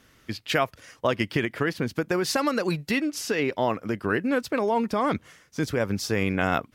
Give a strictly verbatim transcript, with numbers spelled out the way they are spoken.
He's chuffed like a kid at Christmas. But there was someone that we didn't see on the grid, and it's been a long time since we haven't seen uh,